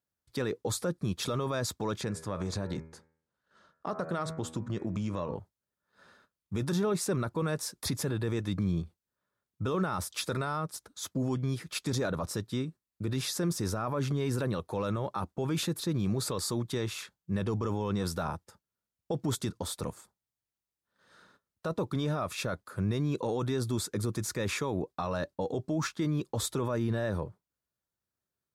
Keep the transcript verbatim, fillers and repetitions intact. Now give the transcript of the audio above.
chtěli ostatní členové společenstva vyřadit. A tak nás postupně ubývalo. Vydržel jsem nakonec třicet devět dní. Bylo nás čtrnáct z původních dvacet čtyři, když jsem si závažněji zranil koleno a po vyšetření musel soutěž nedobrovolně vzdát. Opustit ostrov. Tato kniha však není o odjezdu z exotické show, ale o opouštění ostrova jiného.